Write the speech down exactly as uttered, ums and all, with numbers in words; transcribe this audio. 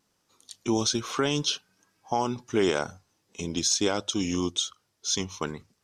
He was a French horn player in the Seattle Youth Symphony.